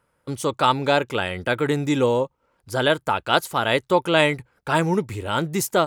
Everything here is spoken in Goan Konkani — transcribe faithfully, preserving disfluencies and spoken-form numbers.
आमचो कामगार क्लायंटाकडेन दिलो, जाल्यार ताकाच फारायत तो क्लायंट काय म्हूण भिरांत दिसता.